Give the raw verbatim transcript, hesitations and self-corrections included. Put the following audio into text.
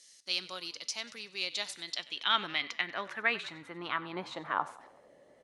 They embodied a temporary readjustment of the armament and alterations in the ammunition house.